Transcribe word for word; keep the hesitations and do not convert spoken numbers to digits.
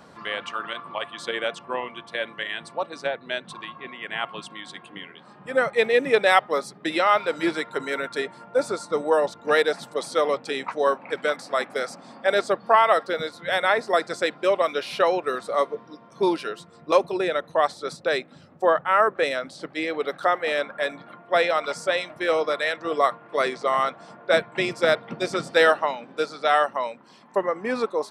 Band tournament. Like you say, that's grown to ten bands. What has that meant to the Indianapolis music community? You know, in Indianapolis, beyond the music community, this is the world's greatest facility for events like this. And it's a product, and, it's, and I like to say, built on the shoulders of Hoosiers, locally and across the state, for our bands to be able to come in and play on the same field that Andrew Luck plays on. That means that this is their home. This is our home. From a musical